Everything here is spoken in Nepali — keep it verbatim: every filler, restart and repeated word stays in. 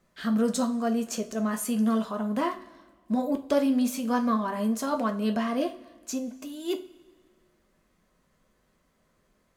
हाम्रो जङ्गली क्षेत्रमा सिग्नल हराउँदा म उत्तरी मिसिगनमा हराइन्छ भन्नेबारे चिन्तित